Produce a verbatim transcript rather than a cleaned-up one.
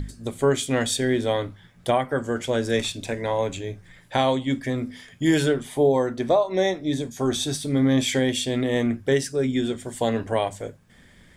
the first in our series on Docker virtualization technology, how you can use it for development, use it for system administration, and basically use it for fun and profit.